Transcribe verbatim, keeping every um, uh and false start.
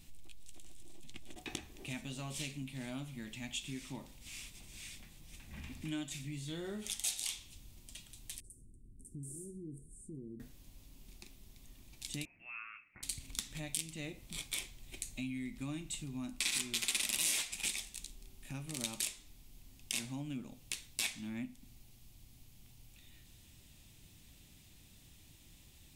Cap is all taken care of. You're attached to your core. Now to preserve, preserve your sword, take packing tape, and you're going to want to cover up your whole noodle. Alright?